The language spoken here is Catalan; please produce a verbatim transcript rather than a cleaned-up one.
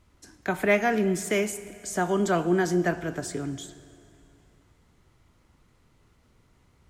que frega l'incest segons algunes interpretacions.